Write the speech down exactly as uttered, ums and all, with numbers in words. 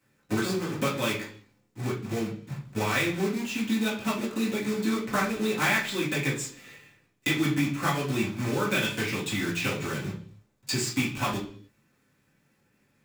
But, like, well, why wouldn't you do that publicly, but you'll do it privately? I actually think it's it would be probably more beneficial to your children to speak publicly